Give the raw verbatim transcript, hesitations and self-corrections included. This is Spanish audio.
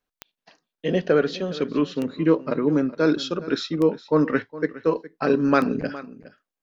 En esta versión se produce un giro argumental sorpresivo con respecto al manga.